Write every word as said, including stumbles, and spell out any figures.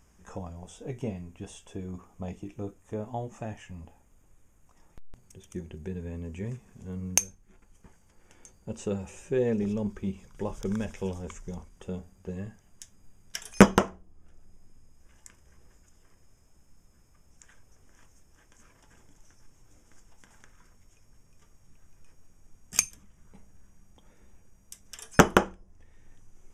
coils, again just to make it look uh, old-fashioned. Just give it a bit of energy, and uh, that's a fairly lumpy block of metal I've got uh, there.